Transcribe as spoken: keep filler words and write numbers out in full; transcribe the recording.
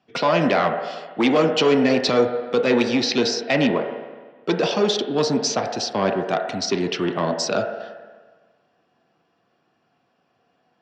climb down. We won't join NATO, but they were useless anyway. But the host wasn't satisfied with that conciliatory answer.